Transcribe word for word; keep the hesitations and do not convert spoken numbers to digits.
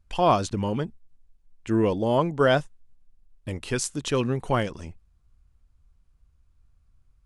paused a moment, drew a long breath, and kissed the children quietly.